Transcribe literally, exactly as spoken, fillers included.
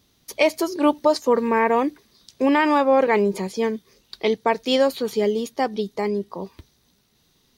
Estos grupos formaron una nueva organización, el Partido Socialista Británico.